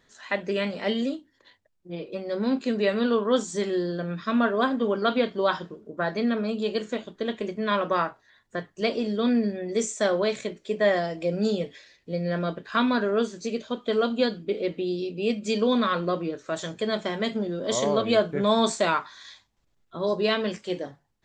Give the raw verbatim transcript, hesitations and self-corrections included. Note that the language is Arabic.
حد يعني قال لي ان ممكن بيعملوا الرز المحمر لوحده والابيض لوحده، وبعدين لما يجي يغرف يحط لك الاتنين على بعض، فتلاقي اللون لسه واخد كده جميل. لان لما بتحمر الرز تيجي تحط الابيض بي بي- بيدي لون على الابيض، فعشان كده فهماك ما بيبقاش اه، هي الابيض بتفرق. ناصع. هو بيعمل كده.